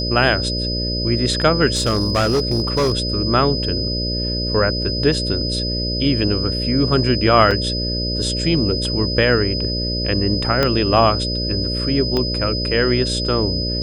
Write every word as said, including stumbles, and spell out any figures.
Last, we discovered some by looking close to the mountain, for at the distance, even of a few hundred yards, the streamlets were buried and entirely lost in the friable calcareous stone